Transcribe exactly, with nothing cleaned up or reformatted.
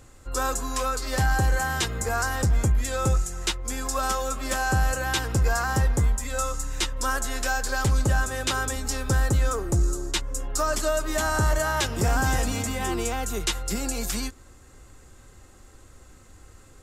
Kwaku obiaranga mibio, miwa obiaranga mibio. Magica gramunya me mami jimanyo, cause obiaranga. Yani diani aje, dini si.